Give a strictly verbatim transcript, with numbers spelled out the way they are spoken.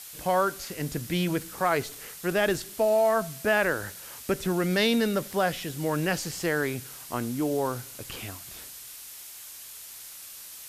part and to be with Christ, for that is far better. But to remain in the flesh is more necessary on your account.